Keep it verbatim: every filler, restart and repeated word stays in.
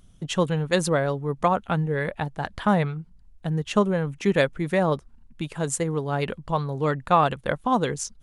The children of Israel were brought under at that time, and the children of Judah prevailed because they relied upon the Lord God of their fathers.